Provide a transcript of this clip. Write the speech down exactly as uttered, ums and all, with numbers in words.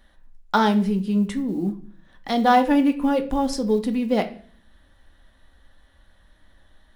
I'm thinking too, and I find it quite possible to be vexed